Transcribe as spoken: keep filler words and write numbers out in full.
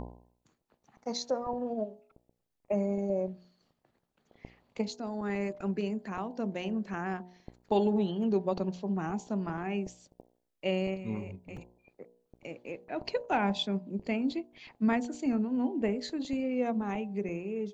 A questão é, questão é ambiental também, não tá poluindo, botando fumaça mais. É, Hum. é, é, é- é o que eu acho, entende? Mas assim, eu não, não deixo de amar a igreja.